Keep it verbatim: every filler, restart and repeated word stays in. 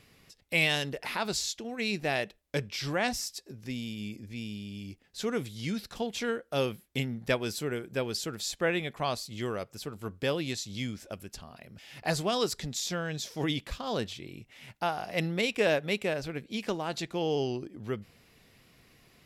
and have a story that addressed the the sort of youth culture of in that was sort of that was sort of spreading across Europe, the sort of rebellious youth of the time, as well as concerns for ecology, uh, and make a make a sort of ecological re-